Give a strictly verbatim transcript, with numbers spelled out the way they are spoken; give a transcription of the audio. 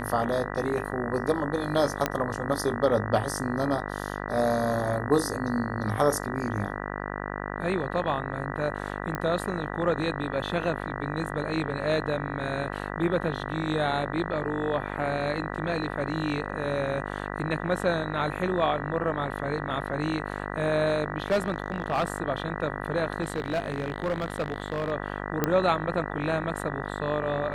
فعاليات تاريخ وبتجمع بين الناس حتى لو مش من نفس البلد، بحس ان انا آه، جزء من من حدث كبير يعني. ايوه طبعا، ما انت انت اصلا الكوره ديت بيبقى شغف بالنسبه لاي بني ادم، آه، بيبقى تشجيع، بيبقى روح، آه، انتماء لفريق، آه، انك مثلا على الحلوه وعلى المره مع الفريق مع فريق، آه، مش لازم تكون متعصب عشان انت فريقك خسر، لا هي الكوره مكسب وخساره، والرياضه عامه كلها مكسب وخساره.